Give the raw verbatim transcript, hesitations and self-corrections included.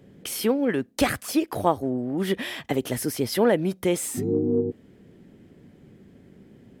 Le quartier Croix-Rouge avec l'association La Mutesse.